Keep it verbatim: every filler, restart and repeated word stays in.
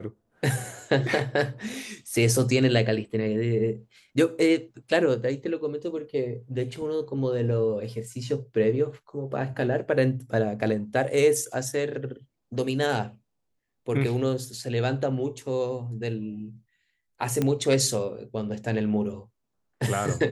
Sí, eso tiene la calistenia. eh, Yo, eh, claro, de ahí te lo comento porque de hecho uno como de los ejercicios previos como para escalar, para, en- para calentar, es hacer dominadas, porque Mm, uno se levanta mucho del... Hace mucho eso cuando está en el muro. claro.